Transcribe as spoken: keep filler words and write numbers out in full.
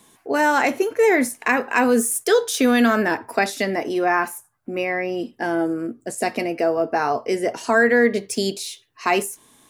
Well, I think there's, I, I was still chewing on that question that you asked Mary um, a second ago about is it harder to teach high school?